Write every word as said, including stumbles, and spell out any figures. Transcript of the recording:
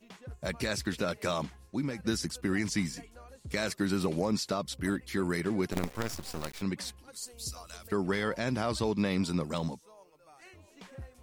At Caskers dot com, we make this experience easy. Caskers is a one-stop spirit curator with an impressive selection of exclusive, sought-after, rare, and household names in the realm of